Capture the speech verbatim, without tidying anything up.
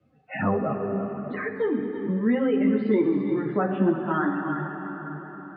held up. That's a really interesting reflection of time.